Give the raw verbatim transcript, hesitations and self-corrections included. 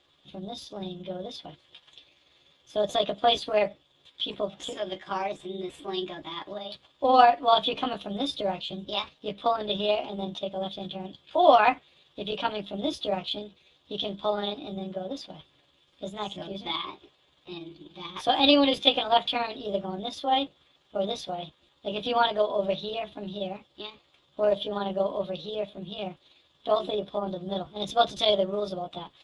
from this lane go this way. So it's like a place where people... So the cars in this lane go that way? Or, well, if you're coming from this direction, yeah, you pull into here and then take a left-hand turn. Or, if you're coming from this direction, you can pull in and then go this way. Isn't that so confusing? that and that. So anyone who's taking a left turn, either going this way or this way. Like if you want to go over here from here, yeah, or if you want to go over here from here, don't let you pull into the middle. And it's about to tell you the rules about that.